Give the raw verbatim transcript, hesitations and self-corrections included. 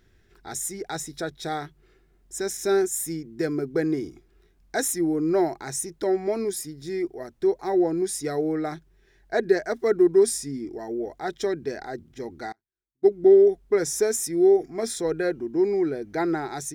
asi asitsatsa sesẽ si de megbe nɛ. Esi wònɔ asi tɔm mɔnu si dzi wòato awɔ nu siawo la, eɖe eƒe ɖoɖo si wòawɔ atsɔ ɖe adzɔga gbogbowo kple se siwo mesɔ ɖe ɖoɖo nu le Ghana asi.